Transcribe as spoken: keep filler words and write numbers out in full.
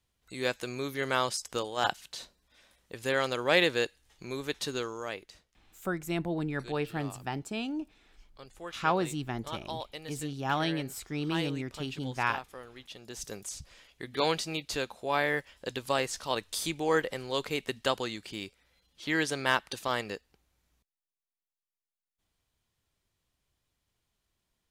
you have to move your mouse to the left. If they're on the right of it, move it to the right. For example, when your Good boyfriend's job. venting, how is he venting? Is he yelling and screaming and you're taking that? From reach and distance. You're going to need to acquire a device called a keyboard and locate the W key. Here is a map to find it.